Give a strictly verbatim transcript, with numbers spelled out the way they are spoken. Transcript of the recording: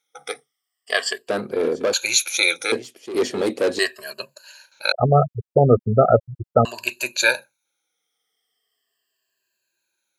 Gerçekten e, başka hiçbir şehirde hiçbir şey yaşamayı tercih etmiyordum. E, ama sonrasında artık İstanbul gittikçe